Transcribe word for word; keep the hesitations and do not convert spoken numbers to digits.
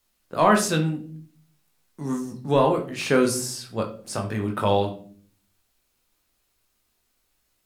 The arson, well, shows what some people would call